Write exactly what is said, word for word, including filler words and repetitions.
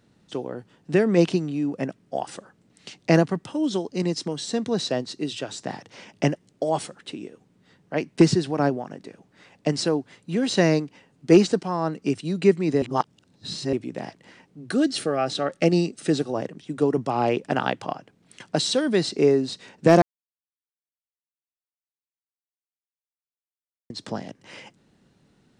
store, they're making you an offer. And a proposal in its most simplest sense is just that, an offer to you, right? This is what I want to do. And so you're saying, based upon if you give me this, I'll save you that. Goods for us are any physical items. You go to buy an iPod. A service is that plan.